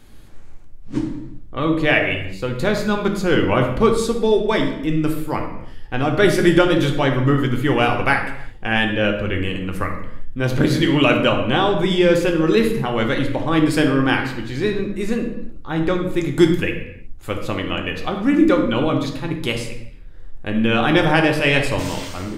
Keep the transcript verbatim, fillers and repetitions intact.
Okay, so test number two. I've put some more weight in the front, and I've basically done it just by removing the fuel out of the back and uh, putting it in the front. And that's basically all I've done. Now the uh, centre of lift, however, is behind the centre of mass, which is, isn't, isn't, I don't think, a good thing for something like this. I really don't know, I'm just kind of guessing. And uh, I never had S A S on that. I'm,